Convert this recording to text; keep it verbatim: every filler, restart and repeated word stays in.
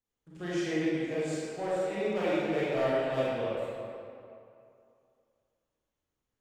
appreciated because, of course, anybody can make art and like look.